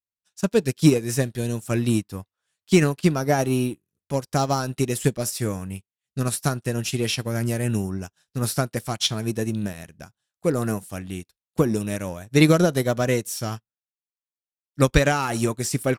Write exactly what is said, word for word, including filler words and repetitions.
Sapete chi ad esempio è un fallito? Chi non chi magari porta avanti le sue passioni, nonostante non ci riesce a guadagnare nulla, nonostante faccia una vita di merda. Quello non è un fallito, quello è un eroe. Vi ricordate Caparezza? L'operaio che si fa il